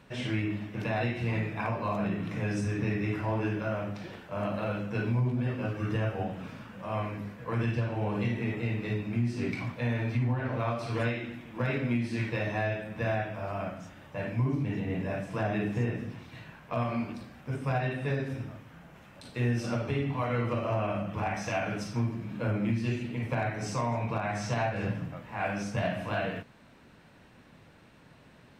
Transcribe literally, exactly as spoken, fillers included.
The Vatican outlawed it because they, they called it uh, uh, uh, the movement of the devil, um, or the devil in, in, in music. And you weren't allowed to write write music that had that uh, that movement in it, that flatted fifth. Um, the flatted fifth is a big part of uh, Black Sabbath's uh, music. In fact, the song Black Sabbath has that flatted